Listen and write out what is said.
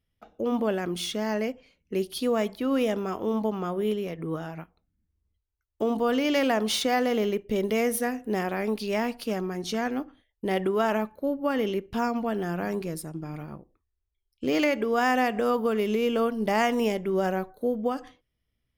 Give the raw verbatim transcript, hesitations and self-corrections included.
umbo la mshale likiwa juu ya maumbo mawili ya duara. Umbo lile la mshale lilipendeza na rangi yake ya manjano na duara kubwa lilipambwa na rangi ya zambarau. Lile duara dogo lililo ndani ya duara kubwa